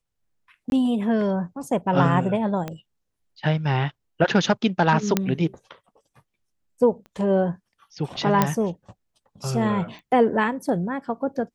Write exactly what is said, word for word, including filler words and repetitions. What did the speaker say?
ดีเธอต้องใส่ปเอลาร้าจะได้ออร่อยใช่ไหมแล้วเธอชอบกินปลาร้าอืสุกหรือดิบมสุกเธอปลาสุกใช่ไหมร้าสุกเอใช่อแต่ร้านส่วนมากเขาก็จะ